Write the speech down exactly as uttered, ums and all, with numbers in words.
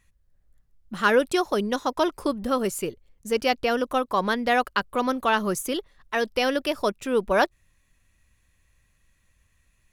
ভাৰতীয় সৈন্যসকল ক্ষুব্ধ হৈছিল যেতিয়া তেওঁলোকৰ কমাণ্ডাৰক আক্ৰমণ কৰা হৈছিল আৰু তেওঁলোকে শত্ৰুৰ ওপৰত